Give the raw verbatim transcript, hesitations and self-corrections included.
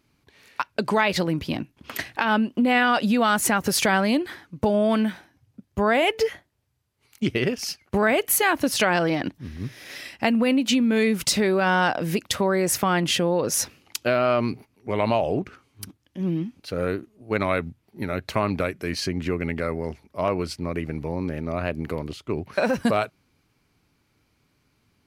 A great Olympian. Um, now, you are South Australian, born, bred? Yes. Bred South Australian. Mm-hmm. And when did you move to uh, Victoria's fine shores? Um, well, I'm old. Mm-hmm. So when I, you know, time date these things, you're going to go, well, I was not even born then. I hadn't gone to school. But